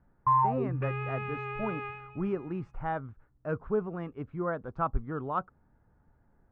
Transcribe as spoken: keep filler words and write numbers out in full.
understand that at this point, we at least have equivalent, if you're at the top of your luck